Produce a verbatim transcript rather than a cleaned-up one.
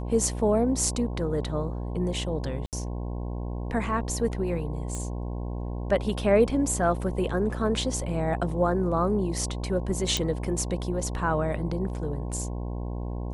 His form stooped a little in the shoulders, perhaps with weariness, but he carried himself with the unconscious air of one long used to a position of conspicuous power and influence.